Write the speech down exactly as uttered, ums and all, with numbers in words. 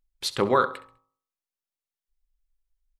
to work.